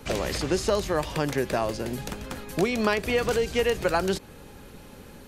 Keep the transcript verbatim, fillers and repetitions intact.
Anyway, so this sells for a hundred thousand. We might be able to get it, but I'm just